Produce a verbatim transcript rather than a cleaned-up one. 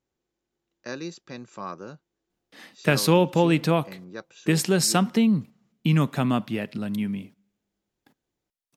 Taso politok, desla something ino come up yet la Numi.